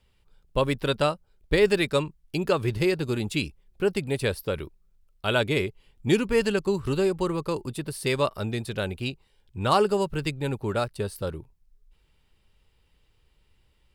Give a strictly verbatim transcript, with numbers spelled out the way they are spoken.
పవిత్రత, పేదరికం ఇంకా విధేయత గురించి ప్రతిజ్ఞ చేస్తారు, అలాగే నిరుపేదలకు హృదయపూర్వక ఉచిత సేవ అందించటానికి నాల్గవ ప్రతిజ్ఞను కూడా చేస్తారు.